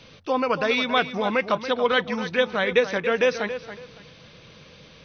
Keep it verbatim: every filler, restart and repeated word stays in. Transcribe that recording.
तो हमें बताइए मत, वो हमें कब से बोल रहा है ट्यूसडे फ्राइडे सैटरडे संडे।